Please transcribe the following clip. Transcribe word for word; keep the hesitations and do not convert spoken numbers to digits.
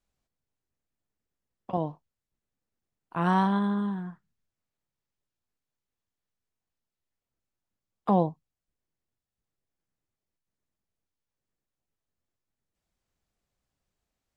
어. 아, 어.